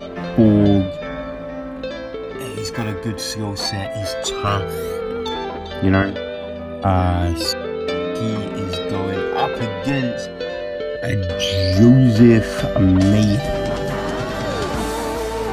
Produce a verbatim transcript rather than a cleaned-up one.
Bog. He's got a good skill set, he's tough, you know. Uh, he is going up against a Joseph Maiden.